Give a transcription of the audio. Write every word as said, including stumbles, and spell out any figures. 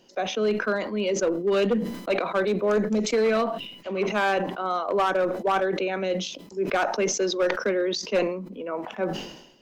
especially currently, is a wood, like a hardy board material, and we've had uh, a lot of water damage. We've got places where critters can, you know, have